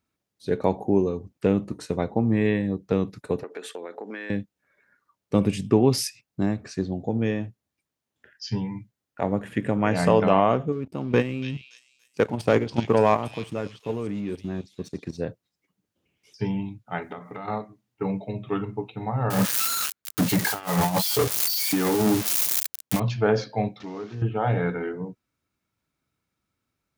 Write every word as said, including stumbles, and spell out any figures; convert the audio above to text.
Você calcula o tanto que você vai comer, o tanto que a outra pessoa vai comer, o tanto de doce, né, que vocês vão comer. Sim. Acaba que fica É, mais aí dá saudável e também você consegue controlar a quantidade de calorias, né, se você quiser. Sim, aí dá pra ter um controle um pouquinho maior. Porque, cara, nossa, se eu não tivesse controle, já era. Eu